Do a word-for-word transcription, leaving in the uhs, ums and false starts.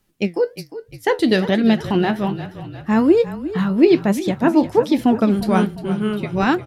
Écoute, ça tu devrais le mettre en avant. Ah oui? Ah oui, parce qu'il y a pas beaucoup qui font comme toi, Mmh mh. tu vois?